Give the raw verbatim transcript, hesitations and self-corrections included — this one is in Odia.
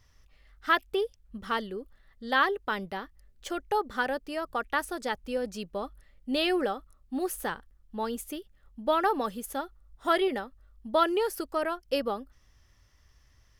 ହାତୀ, ଭାଲୁ, ଲାଲ ପାଣ୍ଡା, ଛୋଟ ଭାରତୀୟ କଟାସ ଜାତୀୟ ଜୀବ, ନେଉଳ, ମୂଷା, ମଇଁଷି, ବଣ ମହିଷ, ହରିଣ, ବନ୍ୟ ଶୂକର ଏବଂ